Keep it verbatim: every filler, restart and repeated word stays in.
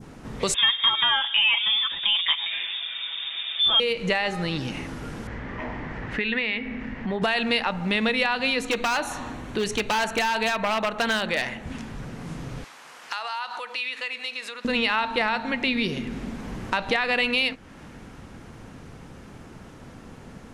ये जायज़ नहीं है। फिल्में मोबाइल में अब मेमोरी आ गई इसके पास, तो इसके पास क्या आ गया, बड़ा बर्तन आ गया है। अब आपको टीवी खरीदने की ज़रूरत नहीं है, आपके हाथ में टीवी है। आप क्या करेंगे,